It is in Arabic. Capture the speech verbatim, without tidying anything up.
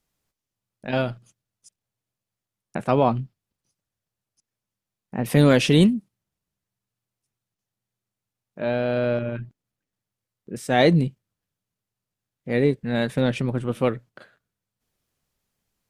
اه طبعا. ألفين وعشرين. آه ساعدني. يا ريت، أنا ألفين وعشرين ما كنتش بتفرج.